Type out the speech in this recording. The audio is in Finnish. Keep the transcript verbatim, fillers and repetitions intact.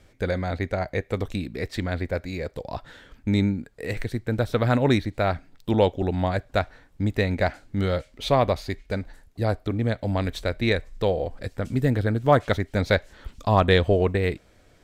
käsittelemään sitä, että toki etsimään sitä tietoa. Niin ehkä sitten tässä vähän oli sitä tulokulmaa, että mitenkä myö saata sitten jaettu nimenomaan nyt sitä tietoa, että mitenkä se nyt vaikka sitten se A D H D